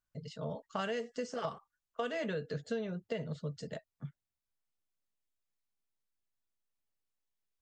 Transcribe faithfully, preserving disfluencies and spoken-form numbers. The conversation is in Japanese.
でしょ？カレーってさ、カレールーって普通に売ってんのそっちで？